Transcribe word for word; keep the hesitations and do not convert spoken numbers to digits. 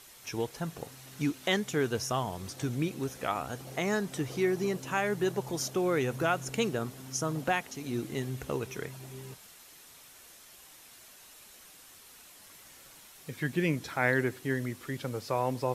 temple. You enter the Psalms to meet with God and to hear the entire biblical story of God's kingdom sung back to you in poetry. If you're getting tired of hearing me preach on the Psalms all